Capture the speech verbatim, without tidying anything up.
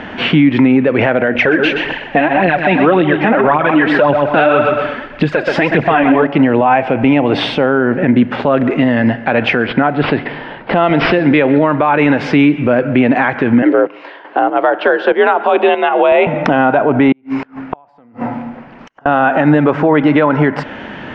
huge need that we have at our church. And I, and I think really you're kind of robbing yourself of just that sanctifying work in your life of being able to serve and be plugged in at a church, not just to come and sit and be a warm body in a seat, but be an active member um, of our church. So if you're not plugged in in that way, uh, that would be awesome. Uh, and then before we get going here, t-